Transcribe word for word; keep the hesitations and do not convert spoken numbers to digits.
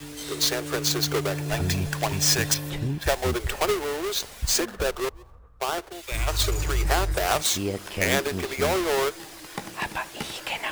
San Francisco back in nineteen twenty-six. It's got more than twenty rooms, six bedrooms, five full baths, and three half baths. And it can be all yours. Aber ich kenne